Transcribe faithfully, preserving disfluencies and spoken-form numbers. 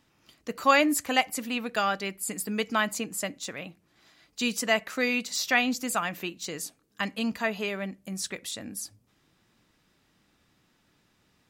The coins collectively regarded since the mid-nineteenth century due to their crude, strange design features and incoherent inscriptions.